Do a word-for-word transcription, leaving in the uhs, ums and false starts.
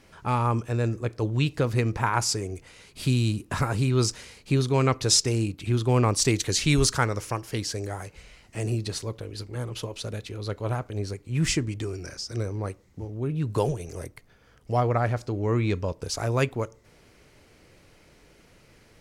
Um, and then like the week of him passing, he uh, he was he was going up to stage. He was going on stage because he was kind of the front facing guy. And he just looked at me. He's like, man, I'm so upset at you. I was like, what happened? He's like, you should be doing this. And I'm like, well, where are you going? Like, why would I have to worry about this? I like what